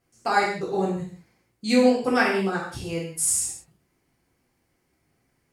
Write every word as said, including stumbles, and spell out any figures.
start doon. Yung, kunwari, yung mga kids.